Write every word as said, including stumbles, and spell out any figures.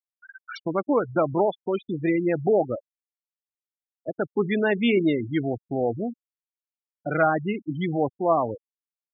Что такое добро с точки зрения Бога? Это повиновение Его Слову ради Его славы.